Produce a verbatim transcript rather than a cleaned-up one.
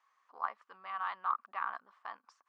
Life the man I knocked down at the fence.